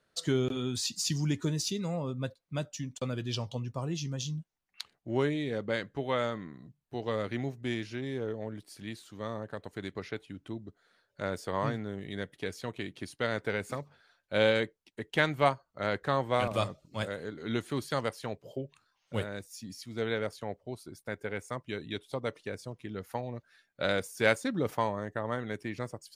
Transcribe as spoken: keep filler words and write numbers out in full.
Parce que si, si vous les connaissiez, non, Matt, Matt tu en avais déjà entendu parler, j'imagine? Oui, euh, ben pour, euh, pour euh, Remove B G, euh, on l'utilise souvent hein, quand on fait des pochettes YouTube. Euh, c'est vraiment mmh. une, une application qui est, qui est super intéressante. Euh, Canva, euh, Canva, Canva ouais. euh, le fait aussi en version pro. Oui. Euh, si, si vous avez la version pro, c'est, c'est intéressant. Puis il y, y a toutes sortes d'applications qui le font. Là. Euh, c'est assez bluffant hein, quand même, l'intelligence artificielle